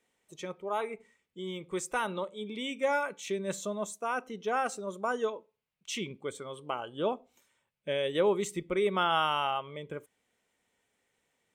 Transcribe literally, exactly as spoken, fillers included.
naturali in quest'anno in Liga ce ne sono stati già, se non sbaglio, cinque se non sbaglio. Eh, li avevo visti prima mentre